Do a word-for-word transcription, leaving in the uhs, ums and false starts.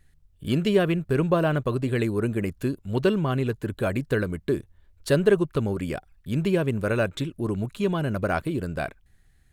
இந்தியாவின் பெரும்பாலான பகுதிகளை ஒருங்கிணைத்து முதல் மாநிலத்திற்கு அடித்தளமிட்டு, சந்திரகுப்த மௌரியா இந்தியாவின் வரலாற்றில் ஒரு முக்கியமான நபராக இருந்தார்.